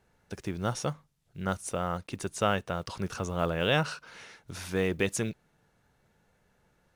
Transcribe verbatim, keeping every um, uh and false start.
תקציב נאסא. נאסא קיצצה את התוכנית חזרה לירח, ובעצם